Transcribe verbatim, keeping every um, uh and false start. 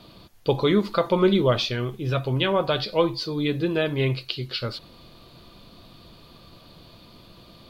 Pokojówka pomyliła się i zapomniała dać ojcu jedyne miękkie krzesło.